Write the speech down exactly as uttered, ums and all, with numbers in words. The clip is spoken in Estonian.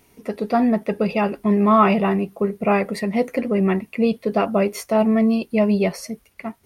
Esitatud andmete põhjal on maaelanikul praegusel hetkel võimalik liituda vaid Starmani ja Viasatiga.